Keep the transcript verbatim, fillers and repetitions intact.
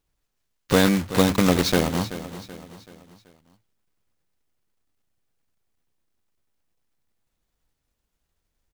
Pueden, pueden con lo que sea, ¿no?